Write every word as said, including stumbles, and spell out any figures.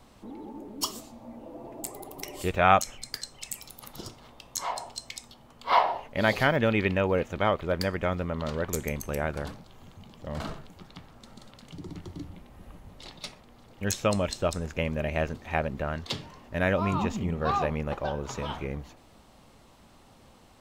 Get up. And I kind of don't even know what it's about because I've never done them in my regular gameplay either. So there's so much stuff in this game that I hasn't haven't done, and I don't mean just Universe. I mean like all the Sims games.